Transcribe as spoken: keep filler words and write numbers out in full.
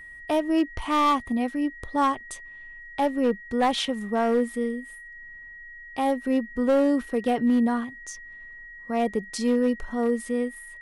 every path and every plot, every blush of roses, every blue forget-me-not, where the dew reposes,